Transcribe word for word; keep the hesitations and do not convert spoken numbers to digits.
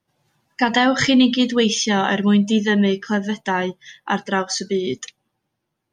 Gadewch i ni gydweithio er mwyn diddymu clefydau ar draws y byd.